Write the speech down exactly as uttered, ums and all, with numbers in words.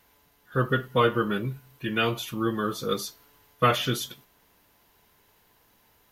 Herbert Biberman denounced rumors as "fascist".